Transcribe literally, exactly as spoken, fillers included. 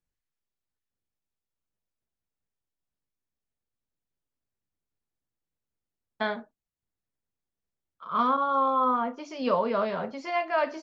嗯，哦，就是有有有，就是那个就是